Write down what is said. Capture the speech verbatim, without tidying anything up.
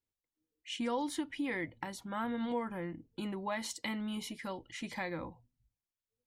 She also appeared as Mama Morton in the West End musical "Chicago".